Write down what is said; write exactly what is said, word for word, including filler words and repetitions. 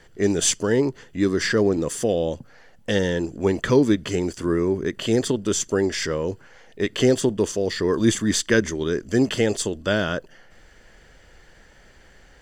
in the spring, you have a show in the fall. And when COVID came through, it canceled the spring show. It canceled the fall show, or at least rescheduled it, then canceled that.